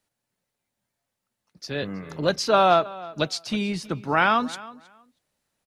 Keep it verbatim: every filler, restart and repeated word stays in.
That's it. Mm. Let's uh let's tease the Browns